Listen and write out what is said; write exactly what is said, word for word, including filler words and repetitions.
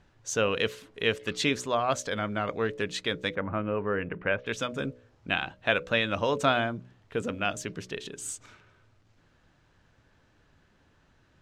So if if the Chiefs lost and I'm not at work, they're just going to think I'm hungover and depressed or something. Nah, had it playing the whole time because I'm not superstitious.